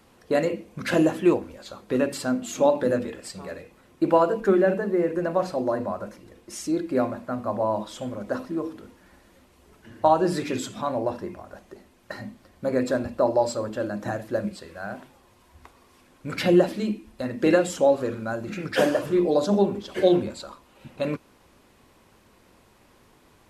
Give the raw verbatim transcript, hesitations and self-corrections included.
Yəni mükəlləflik olmayacaq. Belə desən, sual belə verilsin gərək. İbadət göylərdə verdi, nə varsa Allah ibadət edir. İstəyir qiyamətdən qabaq, sonra dəxli yoxdur. Adi zikir, subhanallah da ibadətdir. Məgər cənnətdə Allah Azza və Cəllə'ni tərifləməyəcəklər. Mükəlləflik, yəni belə sual verilməlidir ki, mükəlləflik olacaq, olmayacaq, olmayacaq. Yəni